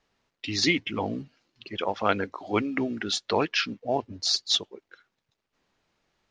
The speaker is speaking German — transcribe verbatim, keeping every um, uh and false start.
Die Siedlung geht auf eine Gründung des Deutschen Ordens zurück.